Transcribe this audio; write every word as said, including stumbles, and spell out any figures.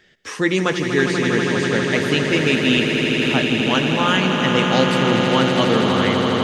Pretty much adheres to the original script. I think they maybe cut one line and they altered one other line.